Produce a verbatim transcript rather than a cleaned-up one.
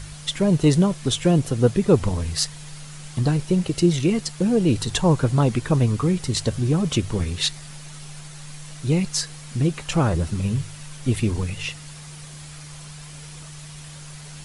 Strength is not the strength of the bigger boys, and I think it is yet early to talk of my becoming greatest of the Ojibways. Yet make trial of me, if you wish.